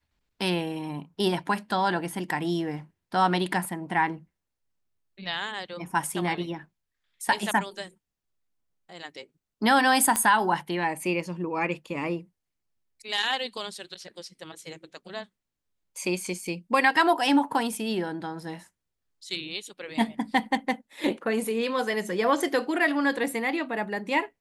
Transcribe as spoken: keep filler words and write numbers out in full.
eh, y después todo lo que es el Caribe, toda América Central, me Claro, está muy bien. fascinaría. Esa- Esa esas, pregunta es, adelante. no, no, esas aguas te iba a decir, esos lugares que hay. Claro, y conocer todo ese ecosistema sería espectacular. Sí, sí, sí. Bueno, acá hemos hemos coincidido entonces. Sí, súper bien. Coincidimos en eso. ¿Y a vos se te ocurre algún otro escenario para plantear?